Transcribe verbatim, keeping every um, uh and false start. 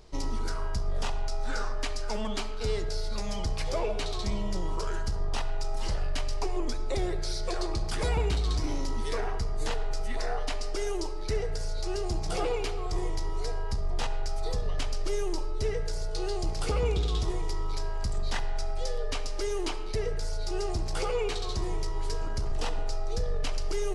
I'm on the edge, I'm on the couch, I'm on the edge, I'm on the couch, we on the edge, we on the couch, we on the edge, we on the couch, we on the edge, we on the couch, we on